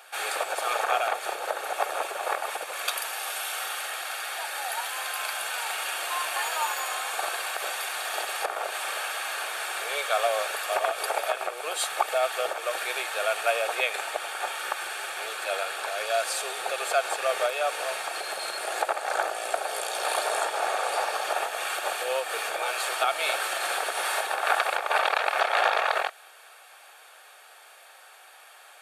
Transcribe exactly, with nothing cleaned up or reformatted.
Trochę samych parach. Ini kalau kalau lurus kita ke belok kiri Jalan Raya Dieng. Ini Jalan Raya terusan Surabaya. Oh, Bendungan Sutami.